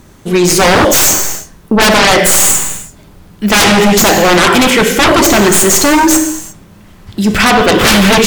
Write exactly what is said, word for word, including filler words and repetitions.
results, whether it's that you've reached that goal or not. And if you're focused on the systems, you probably have reached